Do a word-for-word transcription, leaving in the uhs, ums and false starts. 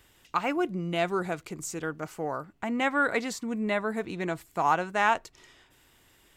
I would never have considered before. I never, I just would never have even have thought of that.